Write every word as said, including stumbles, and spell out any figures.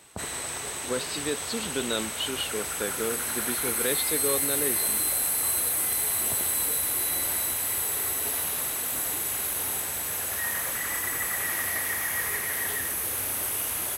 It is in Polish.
Właściwie cóż by nam przyszło z tego, gdybyśmy wreszcie go odnaleźli?